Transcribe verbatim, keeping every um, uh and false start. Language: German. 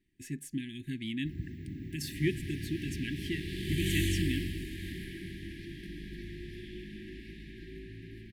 das jetzt mal auch erwähnen. Das führt dazu, dass manche Übersetzungen